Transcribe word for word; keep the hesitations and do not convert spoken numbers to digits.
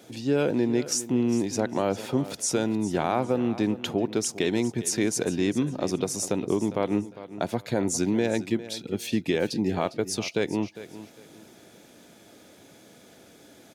wir in den nächsten, ich sag mal, fünfzehn Jahren den Tod des Gaming-P Cs erleben? Also, dass es dann irgendwann einfach keinen Sinn mehr ergibt, viel Geld in die Hardware zu stecken?